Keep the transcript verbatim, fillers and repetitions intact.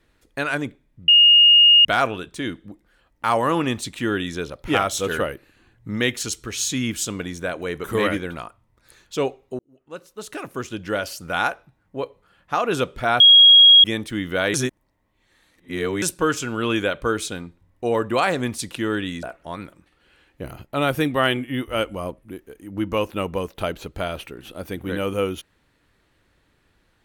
and I think battled it too. Our own insecurities as a pastor, yeah, that's right, makes us perceive somebody's that way, but Correct. Maybe they're not. So let's let's kind of first address that. What? How does a pastor begin to evaluate? Is it, you know, is this person really that person, or do I have insecurities on them? Yeah, and I think, Brian, you uh, well, we both know both types of pastors. I think we right. know those